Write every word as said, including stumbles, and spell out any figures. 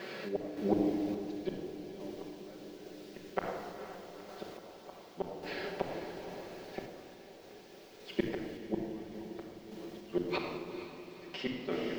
keep them